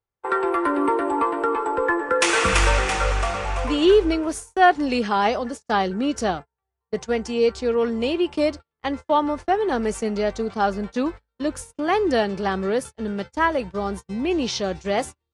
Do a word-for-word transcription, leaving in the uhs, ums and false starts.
The evening was certainly high on the style meter. The twenty-eight-year-old Navy kid and former Femina Miss India two thousand two looks slender and glamorous in a metallic bronze mini shirt dress